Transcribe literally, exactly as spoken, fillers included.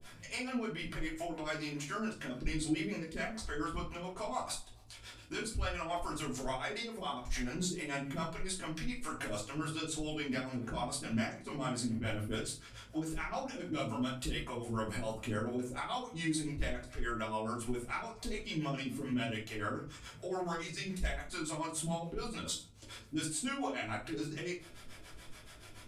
and would be paid for by the insurance companies, leaving the taxpayers with no cost. This plan offers a variety of options, and companies compete for customers that's holding down the cost and maximizing benefits without a government takeover of healthcare, without using taxpayer dollars, without taking money from Medicare, or raising taxes on small business. The S U Act is a